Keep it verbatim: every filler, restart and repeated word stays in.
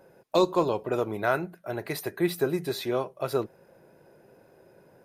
El color predominant en aquesta cristal·lització és el groc.